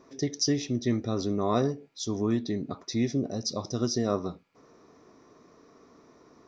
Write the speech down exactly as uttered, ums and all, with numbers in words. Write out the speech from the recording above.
beschäftigt sich mit dem Personal, sowohl dem Aktiven als auch der Reserve.